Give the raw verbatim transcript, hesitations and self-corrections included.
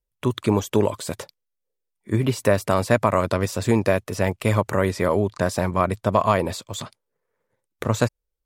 Tutkimustulokset. Yhdisteestä on separoitavissa synteettiseen kehoproisio-uutteeseen vaadittava ainesosa. Prosessi